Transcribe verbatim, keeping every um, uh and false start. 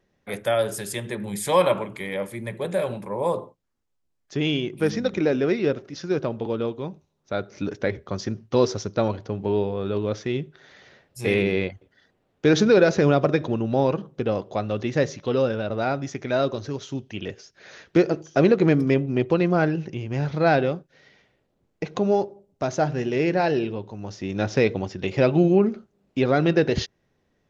que está, se siente muy sola porque a fin de cuentas es un robot. Sí, pero siento que Y la, le voy a divertir, siento que está un poco loco. O sea, está consciente, todos aceptamos que está un poco loco así. sí, Eh, pero siento que lo hace en una parte como un humor, pero cuando utiliza de psicólogo de verdad, dice que le ha dado consejos útiles. Pero a a mí lo que me, me- me pone mal y me es raro, es como pasás de leer algo como si, no sé, como si te dijera Google, y realmente te llega.